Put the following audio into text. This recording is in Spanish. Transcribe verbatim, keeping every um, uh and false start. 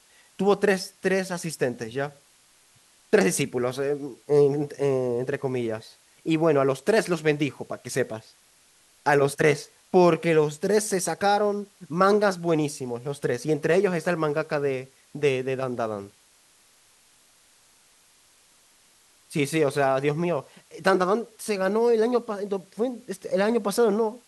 Tuvo tres, tres asistentes ya. Tres discípulos, eh, en- en- entre comillas. Y bueno, a los tres los bendijo, para que sepas. A los tres. Porque los tres se sacaron mangas buenísimos, los tres. Y entre ellos está el mangaka de, de, de Dan Dadan. Sí, sí, o sea, Dios mío. Dan Dadan se ganó el año, pa- no, fue este- el año pasado, no.